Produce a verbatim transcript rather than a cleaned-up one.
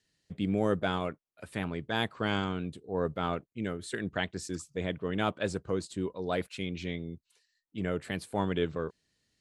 be more about a family background or about, you know, certain practices they had growing up, as opposed to a life-changing, you know, transformative or